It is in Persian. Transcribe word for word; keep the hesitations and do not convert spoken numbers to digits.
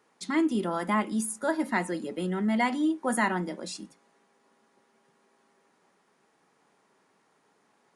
ارزشمندی را در ایستگاه فضایی بین‌المللی گذرانده باشید.